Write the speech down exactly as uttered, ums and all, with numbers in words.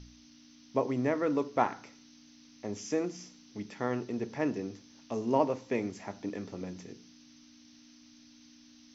But we never look back, and since we turned independent, a lot of things have been implemented.